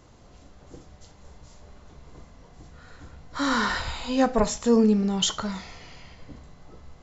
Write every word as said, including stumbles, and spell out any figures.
Я простыл немножко.